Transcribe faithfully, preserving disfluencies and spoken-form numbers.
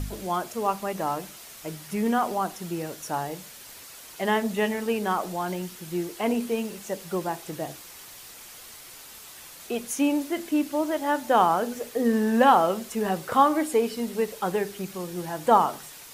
want to walk my dog. I do not want to be outside. And I'm generally not wanting to do anything except go back to bed. It seems that people that have dogs love to have conversations with other people who have dogs.